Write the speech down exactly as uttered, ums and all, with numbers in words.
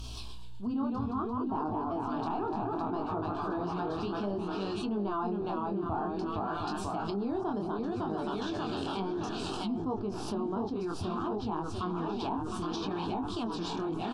We don't, we don't talk, talk about, about it as much. I don't talk about my corporate career as much because, you know, now I'm now I'm embarked for seven years on this entrepreneurial journey, and you focus so much of your podcast on your guests and sharing their cancer stories.